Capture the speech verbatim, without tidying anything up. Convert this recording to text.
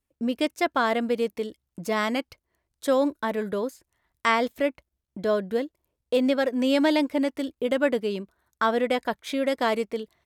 മികച്ച പാരമ്പര്യത്തിൽ Janet, Chong Aruldoss, Alfred Dodwell എന്നിവർ നിയമലംഘനത്തിൽ ഇടപെടുകയും അവരുടെ കക്ഷിയുടെ കാര്യത്തിൽ